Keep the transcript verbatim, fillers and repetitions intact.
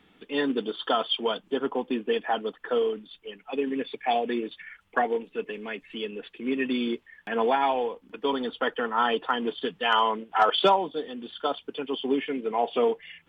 in to discuss what difficulties they've had with codes in other municipalities, problems that they might see in this community, and allow the building inspector and I time to sit down ourselves and discuss potential solutions, and also